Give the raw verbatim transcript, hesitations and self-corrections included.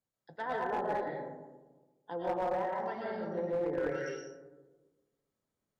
About eleven, I walked back to my home in the Bay Area.